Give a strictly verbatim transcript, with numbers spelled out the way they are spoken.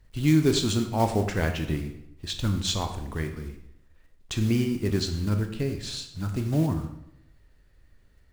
To you this is an awful tragedy. His tone softened greatly. To me it is another case, nothing more.